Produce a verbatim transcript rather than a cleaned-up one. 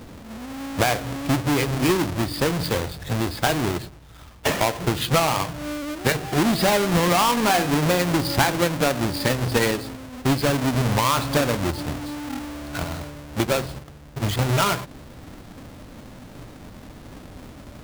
But if we engage the senses in the service of Krishna, then we shall no longer remain the servant of the senses, we shall be the master of the senses. Uh, because we shall not